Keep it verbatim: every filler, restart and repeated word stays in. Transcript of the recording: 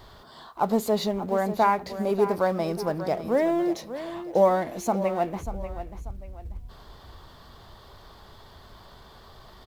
a position a where, position in fact, where maybe in fact, the remains wouldn't get ruined, ruined or something wouldn't something wouldn't something wouldn't